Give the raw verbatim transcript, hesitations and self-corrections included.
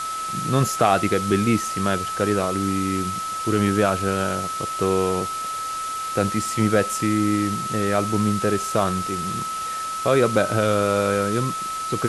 non statica, è bellissima, eh, per carità, lui pure mi piace, ha fatto tantissimi pezzi e album interessanti. Poi vabbè, eh, io